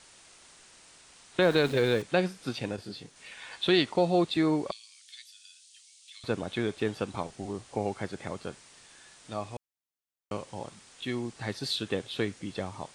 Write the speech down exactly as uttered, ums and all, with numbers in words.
对对对对，那个是之前的事情，所以过后就、呃、开始调整嘛，就是健身跑步过后开始调整，然后呃哦就还是十点睡比较好。